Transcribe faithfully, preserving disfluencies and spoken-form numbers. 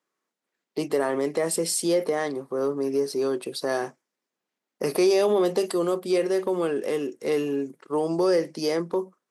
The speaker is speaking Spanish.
Literalmente hace siete años, fue dos mil dieciocho. O sea, es que llega un momento en que uno pierde como el, el, el rumbo del tiempo